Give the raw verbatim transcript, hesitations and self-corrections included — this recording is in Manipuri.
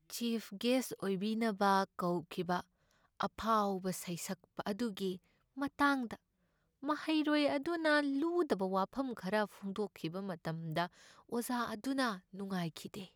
ꯆꯤꯐ ꯒꯦꯁꯠ ꯑꯣꯏꯕꯤꯅꯕ ꯀꯧꯈꯤꯕ ꯑꯐꯥꯎꯕ ꯁꯩꯁꯛꯄ ꯑꯗꯨꯒꯤ ꯃꯇꯥꯡꯗ ꯃꯍꯩꯔꯣꯏ ꯑꯗꯨꯅ ꯂꯨꯗꯕ ꯋꯥꯐꯝ ꯈꯔ ꯐꯣꯡꯗꯣꯛꯈꯤꯕ ꯃꯇꯝꯗ ꯑꯣꯖꯥ ꯑꯗꯨꯅ ꯅꯨꯡꯉꯥꯏꯈꯤꯗꯦ꯫